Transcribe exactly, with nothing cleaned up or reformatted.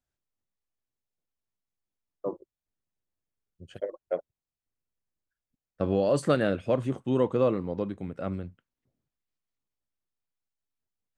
طب مش عارف. طب هو اصلا يعني الحوار فيه خطوره وكده، ولا الموضوع بيكون متامن؟